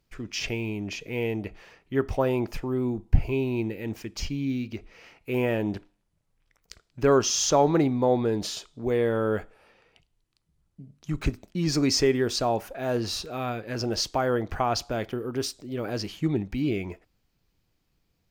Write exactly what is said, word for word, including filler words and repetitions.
through change, and you're playing through pain and fatigue. And there are so many moments where you could easily say to yourself as uh, as an aspiring prospect, or, or just, you know, as a human being,